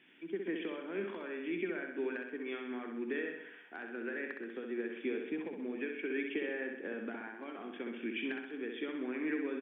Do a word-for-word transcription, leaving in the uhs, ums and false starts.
اینکه فشارهای خارجی که بر دولت میانمار بوده از نظر اقتصادی و سیاسی خب موجب شده که به هر حال آنگ سان سوچی نقش بسیار مهمی رو بازی